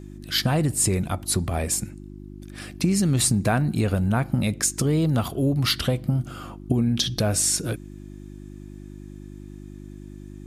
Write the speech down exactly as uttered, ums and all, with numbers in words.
Schneidezähnen abzubeißen. Diese müssen dann ihren Nacken extrem nach oben strecken und das